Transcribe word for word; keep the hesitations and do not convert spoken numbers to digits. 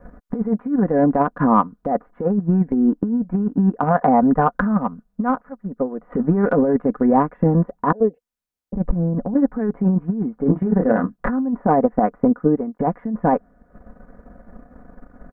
Visit Juvederm dot com. That's J U V E D E R M dot com. Not for people with severe allergic reactions, allergies, pain, or the proteins used in Juvederm. Common side effects include injection site